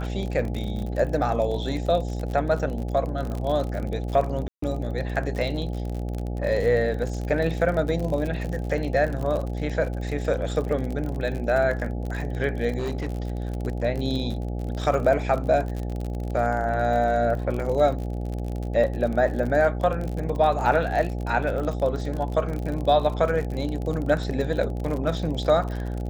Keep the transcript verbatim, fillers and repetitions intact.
فيه كان بيقدم على وظيفة، فتمت المقارنة ان هو كان بيقارنوا بينه وما بين حد تاني. آه، بس كان الفرق ما بينه وما بين الحد التاني ده ان هو في فرق في فرق خبرة من بينهم، لان ده كان واحد جراديويتد والتاني متخرج بقاله حبة. ف... فاللي هو آه، لما لما اقارن اتنين ببعض، على الاقل على الاقل خالص يوم ما اقارن اتنين ببعض اقارن اتنين يكونوا بنفس الليفل او يكونوا بنفس المستوى،